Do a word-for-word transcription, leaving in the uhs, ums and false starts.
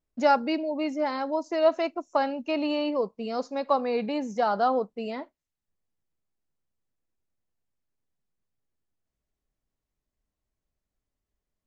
Punjabi movies हैं वो सिर्फ एक फन के लिए ही होती हैं, उसमें कॉमेडीज ज्यादा होती हैं।